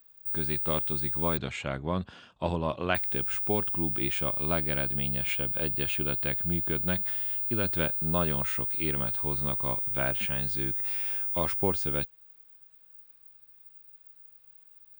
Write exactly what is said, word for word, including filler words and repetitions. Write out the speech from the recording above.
közé tartozik Vajdaságban, ahol a legtöbb sportklub és a legeredményesebb egyesületek működnek, illetve nagyon sok érmet hoznak a versenyzők. A sportszövetség